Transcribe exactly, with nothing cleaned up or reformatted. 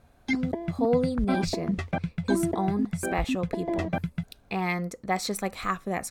holy nation, his own special people. And that's just like half of that